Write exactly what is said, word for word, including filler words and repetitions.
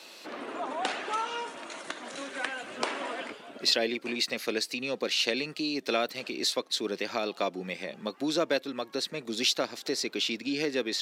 Israeli police ने फ़लस्तीनियों पर shelling की। इतलात हैं कि इस वक्त सूरत हाल काबू में है। मकबूजा बैतुल मक़दस में गुज़िश्ता हफ्ते से कशीदगी है, जब